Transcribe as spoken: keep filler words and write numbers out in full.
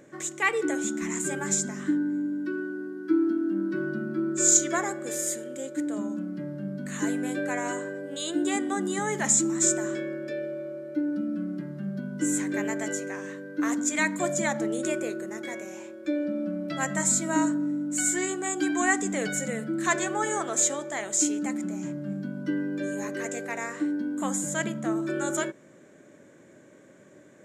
ピカリと光らせました。しばらく進んでいくと、海面から人間の匂いがしました。魚たちがあちらこちらと逃げていく中で、私は水面にぼやけて映る影模様の正体を知りたくて、岩陰からこっそりと覗き